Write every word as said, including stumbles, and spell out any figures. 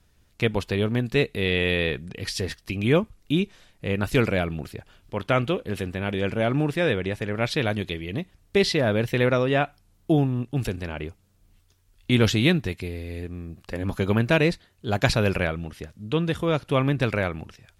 que posteriormente eh, se extinguió y eh, nació el Real Murcia. Por tanto, el centenario del Real Murcia debería celebrarse el año que viene, pese a haber celebrado ya un, un centenario. Y lo siguiente que tenemos que comentar es la casa del Real Murcia. ¿Dónde juega actualmente el Real Murcia?